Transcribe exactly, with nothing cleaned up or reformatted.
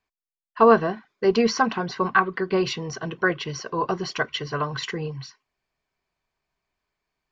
However, they do sometimes form aggregations under bridges or other structures along streams.